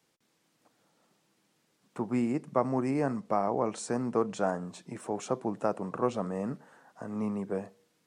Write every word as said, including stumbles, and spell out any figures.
Tobit va morir en pau als cent dotze anys i fou sepultat honrosament a Nínive.